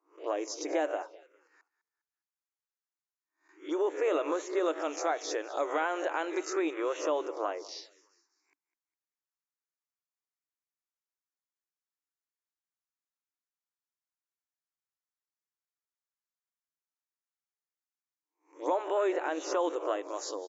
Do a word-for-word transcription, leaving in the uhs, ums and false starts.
placed together. You will feel a muscular contraction around and between your shoulder blades. Rhomboid and shoulder blade muscles